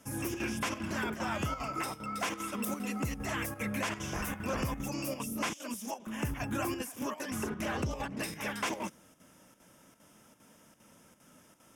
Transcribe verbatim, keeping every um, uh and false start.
Будет не так, как раньше. По-новому слышим звук, огромный спутаемся голодных котов.